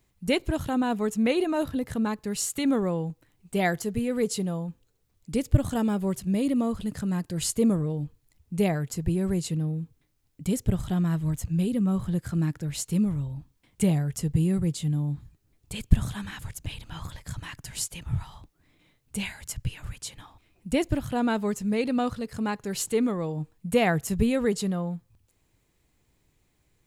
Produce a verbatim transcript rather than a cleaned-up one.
Dit programma wordt mede mogelijk gemaakt door Stimmerol. Dare to be original. Dit programma wordt mede mogelijk gemaakt door Stimmerol. Dare to be original. Dit programma wordt mede mogelijk gemaakt door Stimmerol. Dare to be original. Dit programma wordt mede mogelijk gemaakt door Stimmerol. Dare to be original. Dit programma wordt mede mogelijk gemaakt door Stimmerol. Dare to be original.